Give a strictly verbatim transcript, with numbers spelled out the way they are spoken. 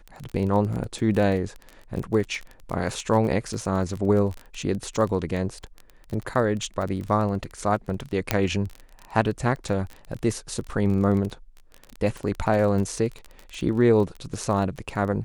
had been on her two days, and which, by a strong exercise of will, she had struggled against, encouraged by the violent excitement of the occasion, had attacked her at this supreme moment. Deathly pale and sick, she reeled to the side of the cabin,